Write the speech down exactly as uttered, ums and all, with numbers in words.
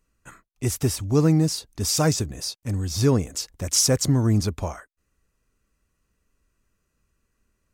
It's this willingness, decisiveness, and resilience that sets Marines apart.